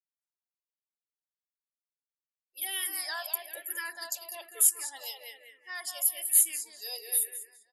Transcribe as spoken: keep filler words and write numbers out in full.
Yani artık o kadar da açık kalkmış ki hani her şey bir şey buluyor.